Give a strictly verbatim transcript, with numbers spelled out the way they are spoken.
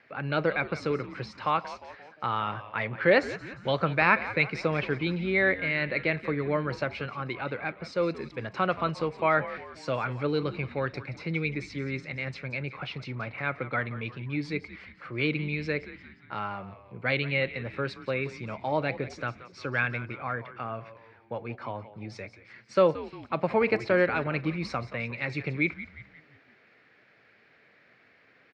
another episode of Chris Talks. Uh, I am Chris. Welcome back. Thank you so much for being here, and again for your warm reception on the other episodes. It's been a ton of fun so far, so I'm really looking forward to continuing this series and answering any questions you might have regarding making music, creating music, um, writing it in the first place, you know, all that good stuff surrounding the art of what we call music. So uh, before we get started, I want to give you something. As you can read